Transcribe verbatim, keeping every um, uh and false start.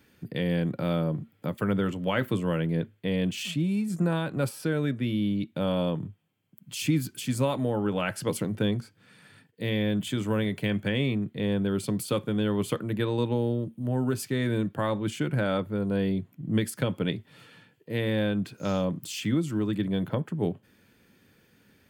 And um, a friend of theirs' wife was running it, and she's not necessarily the um, she's she's a lot more relaxed about certain things. And she was running a campaign, and there was some stuff in there was starting to get a little more risque than it probably should have in a mixed company. And um, she was really getting uncomfortable.